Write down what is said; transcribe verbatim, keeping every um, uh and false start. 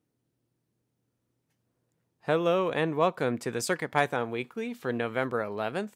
Hello and welcome to the CircuitPython Weekly for November eleventh.